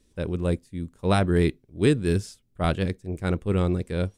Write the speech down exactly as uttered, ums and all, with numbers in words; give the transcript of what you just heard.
that would like to collaborate with this project and kind of put on like a